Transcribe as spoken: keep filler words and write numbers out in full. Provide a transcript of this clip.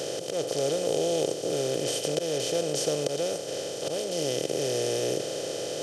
toprakların o e, üstünde yaşayan insanlara hangi e,